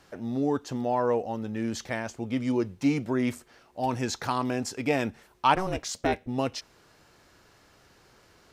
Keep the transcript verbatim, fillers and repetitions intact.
More tomorrow on the newscast. We'll give you a debrief on his comments. Again, I don't expect much